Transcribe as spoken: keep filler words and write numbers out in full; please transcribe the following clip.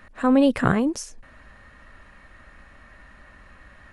How many kinds?